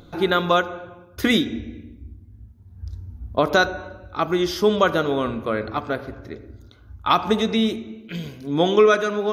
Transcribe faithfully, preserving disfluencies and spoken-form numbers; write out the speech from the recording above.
lucky number three, অর্থাৎ আপনি যদি সোমবার জন্মগ্রহণ করেন আপনার ক্ষেত্রে, আপনি যদি মঙ্গলবার জন্মগ্রহণ